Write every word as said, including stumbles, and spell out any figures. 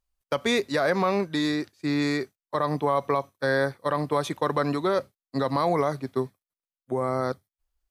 Tapi ya emang di si orang tua pelak eh orang tua si korban juga nggak mau lah gitu buat